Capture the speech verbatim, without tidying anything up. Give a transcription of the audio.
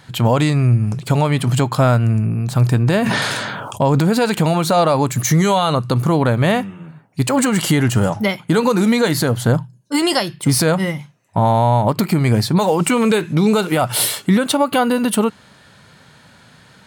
좀 어린 경험이 좀 부족한 상태인데 어 근데 회사에서 경험을 쌓으라고 좀 중요한 어떤 프로그램에 조금 조금씩 기회를 줘요. 네. 이런 건 의미가 있어요, 없어요? 의미가 있죠. 있어요? 네. 어 어떻게 의미가 있어요? 막 어쩌면 근데 누군가 야 일 년 차밖에 안 됐는데 저런